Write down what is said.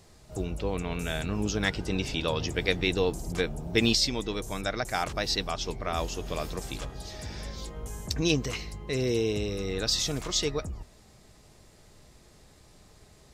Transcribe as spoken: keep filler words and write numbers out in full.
appunto non, non uso neanche i tendifilo oggi, perché vedo benissimo dove può andare la carpa e se va sopra o sotto l'altro filo. Niente, e la sessione prosegue.